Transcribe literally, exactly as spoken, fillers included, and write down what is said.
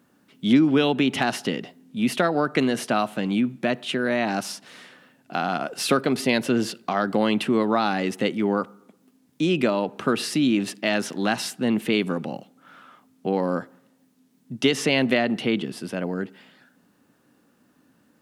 You will be tested. You start working this stuff and you bet your ass uh, circumstances are going to arise that your ego perceives as less than favorable or disadvantageous. Is that a word?